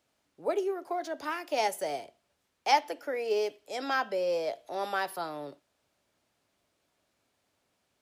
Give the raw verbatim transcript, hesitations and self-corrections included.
Where do you record your podcast at? At the crib, in my bed, on my phone.